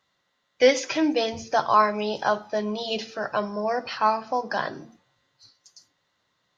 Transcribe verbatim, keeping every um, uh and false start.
This convinced the Army of the need for a more powerful gun.